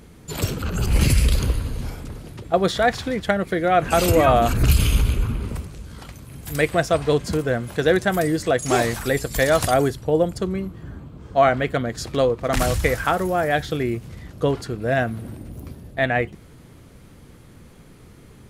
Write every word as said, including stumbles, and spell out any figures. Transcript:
I was actually trying to figure out how to uh, make myself go to them, because every time I use like my Blades of Chaos, I always pull them to me, or I make them explode. But I'm like, okay, how do I actually go to them? And I